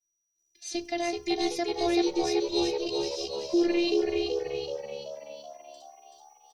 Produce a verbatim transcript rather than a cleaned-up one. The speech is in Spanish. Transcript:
Se caracteriza por el discurrir